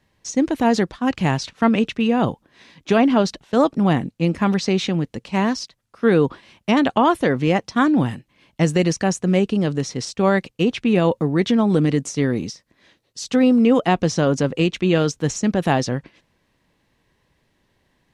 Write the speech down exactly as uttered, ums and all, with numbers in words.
Sympathizer podcast from H B O. Join host Philip Nguyen in conversation with the cast, crew, and author Viet Thanh Nguyen as they discuss the making of this historic H B O original limited series. Stream new episodes of H B O's The Sympathizer